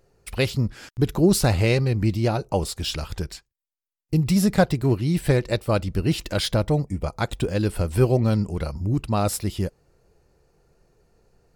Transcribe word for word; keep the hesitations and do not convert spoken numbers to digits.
Sprechen mit großer Häme medial ausgeschlachtet. In diese Kategorie fällt etwa die Berichterstattung über aktuelle Verwirrungen oder mutmaßliche